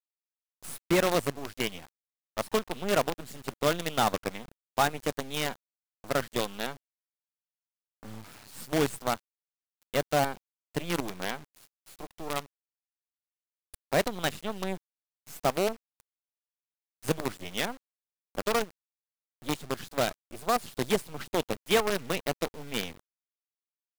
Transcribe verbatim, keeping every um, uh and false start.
с первого заблуждения. Поскольку мы работаем с интеллектуальными навыками, память это не врожденное свойство, это тренируемая структура. Поэтому начнем мы с того заблуждения, которое есть у большинства из вас, что если мы что-то делаем, мы это умеем.